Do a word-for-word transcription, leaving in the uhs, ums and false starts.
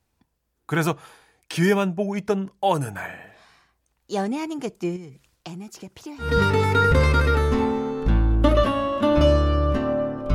그래서 기회만 보고 있던 어느 날, 연애하는 것도 에너지가 필요해요.